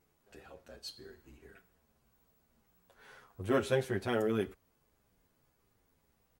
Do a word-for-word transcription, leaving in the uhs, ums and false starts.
to help that spirit be here. Well, George, thanks for your time. I really